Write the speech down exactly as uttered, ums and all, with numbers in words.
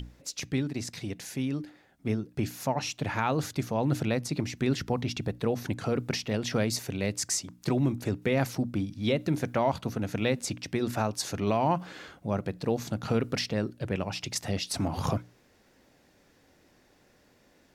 Das Spiel riskiert viel, weil bei fast der Hälfte von allen Verletzungen im Spielsport ist die betroffene Körperstelle schon eins verletzt gewesen. Darum empfiehlt B F U bei jedem Verdacht auf eine Verletzung das Spielfeld zu verlassen und an der betroffenen Körperstelle einen Belastungstest zu machen.